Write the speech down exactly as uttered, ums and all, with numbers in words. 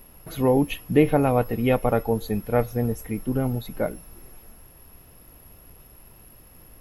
Max Roach deja la batería para concentrarse en la escritura musical.